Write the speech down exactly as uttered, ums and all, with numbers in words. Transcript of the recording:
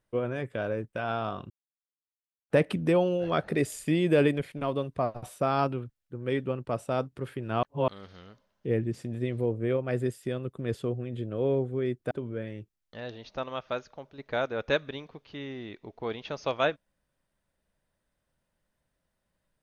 Pô, né, cara? Ele tá. Até que deu uma crescida ali no final do ano passado, do meio do ano passado pro final. Uhum. Ele se desenvolveu, mas esse ano começou ruim de novo e tá tudo bem. É, a gente tá numa fase complicada. Eu até brinco que o Corinthians só vai